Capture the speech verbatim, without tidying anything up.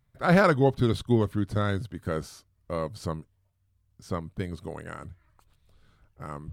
I had to go up to the school a few times because of some some things going on. Um,